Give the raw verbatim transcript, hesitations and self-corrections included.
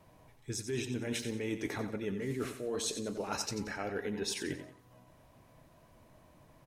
His vision eventually made the company a major force in the blasting powder industry.